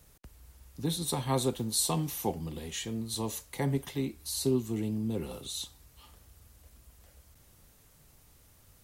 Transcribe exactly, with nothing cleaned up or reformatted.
This is a hazard in some formulations of chemically silvering mirrors.